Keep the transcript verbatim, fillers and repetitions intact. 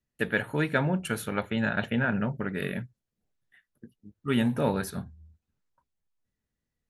te perjudica mucho eso al final, al final, ¿no? Porque influye en todo eso.